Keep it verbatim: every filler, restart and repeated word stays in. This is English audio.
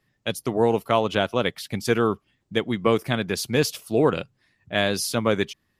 That's the world of college athletics. Consider that we both kind of dismissed Florida as somebody that